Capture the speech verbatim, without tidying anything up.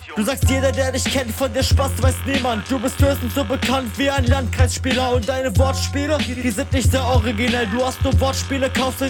Du sagst, jeder, der dich kennt, von dir Spaß weiß niemand. Du bist höchstens so bekannt wie ein Landkreisspieler. Und deine Wortspiele, die sind nicht sehr originell. Du hast nur Wortspiele, kaufst dir